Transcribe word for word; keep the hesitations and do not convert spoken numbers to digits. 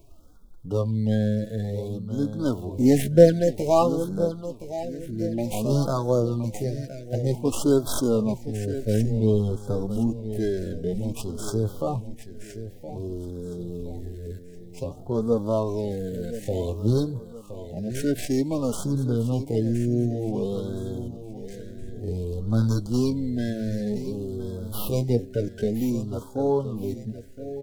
גם בלי גנבות. יש באמת רב, אני חושב שאנחנו חיים בתרבות באמת של שפע, כל דבר חייבים. אני חושב שאם אנשים באמת היו מנהיגים סדר כלכלי נכון